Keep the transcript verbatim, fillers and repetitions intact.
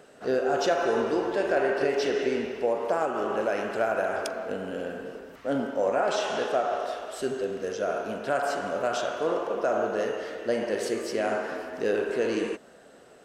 Acea conductă care trece prin portalul de la intrarea în, în oraș, de fapt suntem deja intrați în oraș acolo, portalul de la intersecția cării